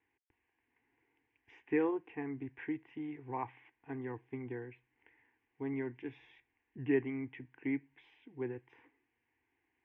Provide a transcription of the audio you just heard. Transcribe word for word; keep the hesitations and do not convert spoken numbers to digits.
Still can be pretty rough on your fingers when you're just getting to grips with it.